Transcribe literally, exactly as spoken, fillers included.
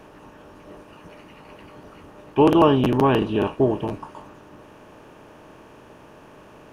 不断与外界互动